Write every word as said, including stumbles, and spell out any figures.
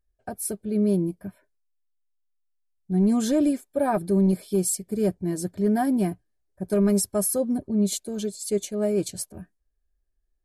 от соплеменников. Но неужели и вправду у них есть секретное заклинание, которым они способны уничтожить все человечество?